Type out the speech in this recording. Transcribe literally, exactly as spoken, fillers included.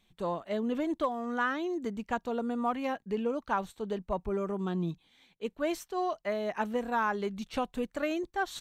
È un evento online dedicato alla memoria dell'Olocausto del popolo romani e questo eh, avverrà alle diciotto e trenta